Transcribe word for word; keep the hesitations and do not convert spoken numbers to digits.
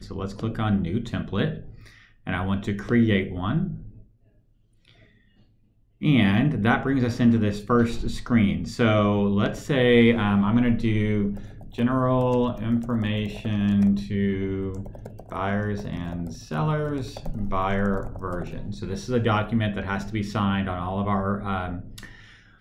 So let's click on New Template, and I want to create one. And that brings us into this first screen. So let's say um, I'm going to do general information to buyers and sellers, buyer version. So this is a document that has to be signed on all of our um,